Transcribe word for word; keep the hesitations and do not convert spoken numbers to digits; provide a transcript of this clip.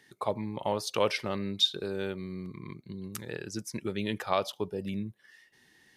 kommen aus Deutschland, ähm, sitzen überwiegend in Karlsruhe, Berlin.